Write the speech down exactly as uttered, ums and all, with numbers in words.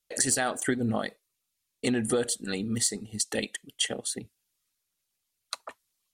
is out through the night, inadvertently missing his date with Chelsea.